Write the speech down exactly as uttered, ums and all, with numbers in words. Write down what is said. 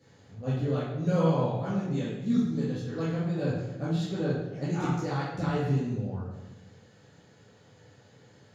Like, you're like, "No, I'm gonna be a youth minister. Like, I'm gonna, I'm just gonna, I need to di- dive in more."